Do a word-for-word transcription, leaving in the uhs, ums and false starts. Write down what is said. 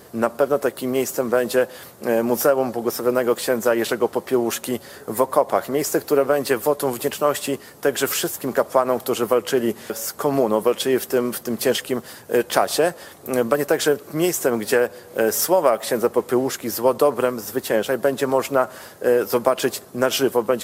Na pewno takim miejscem będzie Muzeum Błogosławionego Księdza Jerzego Popiełuszki w Okopach. Miejsce, które będzie wotum wdzięczności także wszystkim kapłanom, którzy walczyli z komuną, walczyli w tym, w tym ciężkim czasie. Będzie także miejscem, gdzie słowa księdza Popiełuszki "zło dobrem zwyciężaj" będzie można zobaczyć na żywo. Będzie